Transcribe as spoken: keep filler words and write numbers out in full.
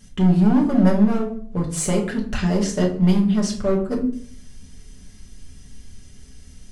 Do you remember what sacred ties that name has broken?